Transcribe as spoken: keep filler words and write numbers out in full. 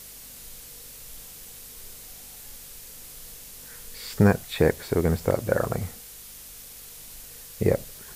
Snap check, so we're going to start barreling. Yep,